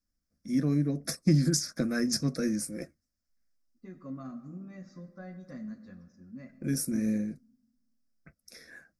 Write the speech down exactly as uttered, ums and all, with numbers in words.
いろいろって言うしかない状態ですね。っていうかまあ、文明相対みたいになっちゃいますよね。ですね。